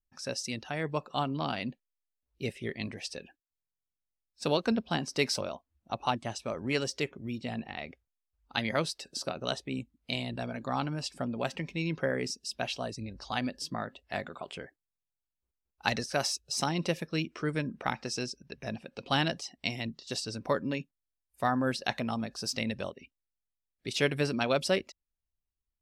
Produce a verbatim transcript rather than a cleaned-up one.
access the entire book online if you're interested. So welcome to Plants Dig Soil, a podcast about realistic regen ag. I'm your host, Scott Gillespie, and I'm an agronomist from the Western Canadian Prairies specializing in climate-smart agriculture. I discuss scientifically proven practices that benefit the planet and, just as importantly, farmers' economic sustainability. Be sure to visit my website,